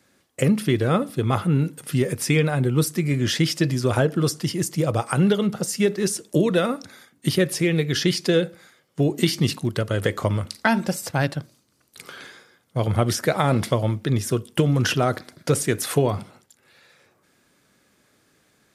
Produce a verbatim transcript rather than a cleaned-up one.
Entweder wir machen, wir erzählen eine lustige Geschichte, die so halblustig ist, die aber anderen passiert ist, oder ich erzähle eine Geschichte, wo ich nicht gut dabei wegkomme. Ah, das Zweite. Warum habe ich es geahnt? Warum bin ich so dumm und schlage das jetzt vor?